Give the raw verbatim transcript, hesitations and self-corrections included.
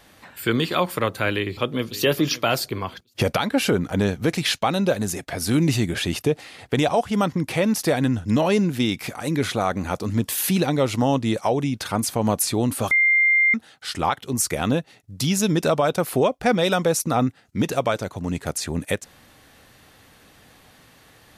Für mich auch, Frau Theile. Hat mir sehr viel Spaß gemacht. Ja, danke schön. Eine wirklich spannende, eine sehr persönliche Geschichte. Wenn ihr auch jemanden kennt, der einen neuen Weg eingeschlagen hat und mit viel Engagement die Audi-Transformation voran, schlagt uns gerne diese Mitarbeiter vor, per Mail am besten an mitarbeiterkommunikation at